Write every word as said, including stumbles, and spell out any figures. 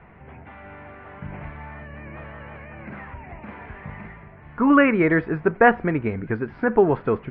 Ghouladiators is the best minigame because it's simple while still